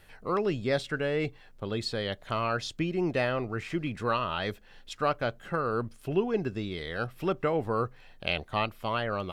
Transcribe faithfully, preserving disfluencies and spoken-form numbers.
Early yesterday, police say a car speeding down Raschuti Drive struck a curb, flew into the air, flipped over, and caught fire on the